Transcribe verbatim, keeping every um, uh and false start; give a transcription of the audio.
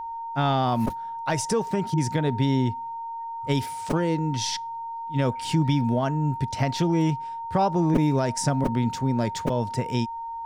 Um, I still think he's going to be a fringe, you know, Q B one potentially, probably like somewhere between like twelve to eight